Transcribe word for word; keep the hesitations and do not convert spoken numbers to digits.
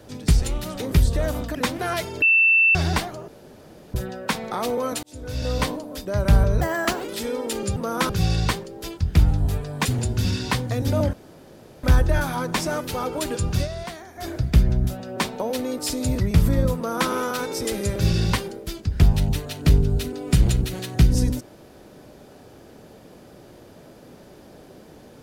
I want you to know that I love you, ma. And no matter how tough I would appear, only to you reveal my tears.